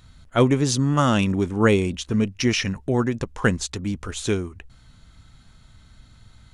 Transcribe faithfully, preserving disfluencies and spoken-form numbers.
Out of his mind with rage, the magician ordered the prince to be pursued.